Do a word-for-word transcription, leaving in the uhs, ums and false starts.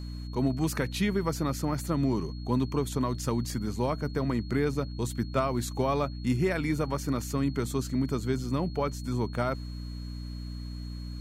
como busca ativa e vacinação extramuro, quando o profissional de saúde se desloca até uma empresa, hospital, escola e realiza a vacinação em pessoas que muitas vezes não podem se deslocar